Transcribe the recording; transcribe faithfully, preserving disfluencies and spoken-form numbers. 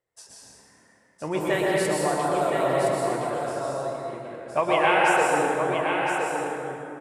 And we thank you so much for that. God, we ask that you, we ask that you